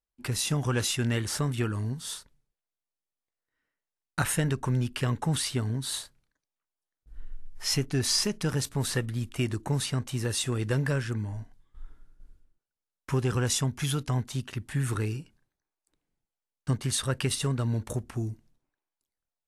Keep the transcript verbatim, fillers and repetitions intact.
communication relationnelle sans violence, afin de communiquer en conscience. C'est de cette responsabilité de conscientisation et d'engagement pour des relations plus authentiques et plus vraies dont il sera question dans mon propos